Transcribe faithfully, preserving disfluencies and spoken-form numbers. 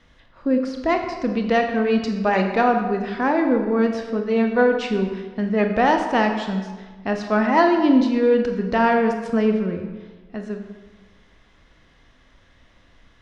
who expect to be decorated by God with high rewards for their virtue and their best actions, as for having endured the direst slavery, as a